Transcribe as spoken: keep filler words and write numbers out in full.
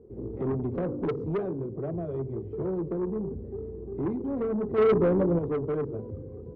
el invitado especial del programa de X Show de Televisión. Y no sabemos qué, tenemos como sorpresa.